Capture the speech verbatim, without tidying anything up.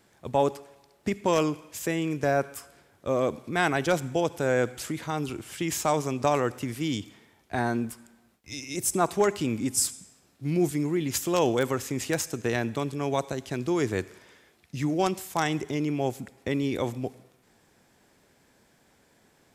about people saying that, uh, man, I just bought a three thousand dollar T V and it's not working. It's moving really slow ever since yesterday and don't know what I can do with it. You won't find any, more, any of mo